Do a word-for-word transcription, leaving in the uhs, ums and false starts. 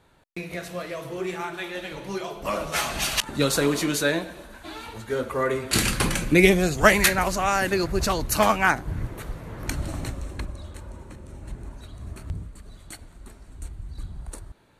Guess what? Yo, booty hot nigga, that nigga pull your buttons out. Yo, say what you was saying? What's good, Cardi? Nigga, if it's raining outside, nigga, put your tongue out.